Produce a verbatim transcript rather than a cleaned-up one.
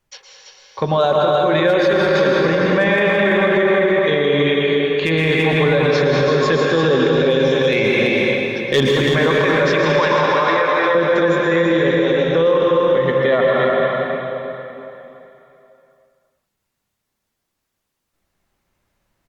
Como dato curioso, fue el primer juego eh, que popularizó el concepto del tres D. El primero que fue así como el mundo abierto en tres D, libertad y todo, fue G T A.